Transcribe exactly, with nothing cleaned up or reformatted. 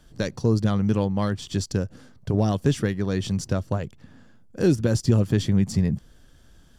that closed down in the middle of March just to, to wild fish regulation stuff, like it was the best steelhead fishing we'd seen in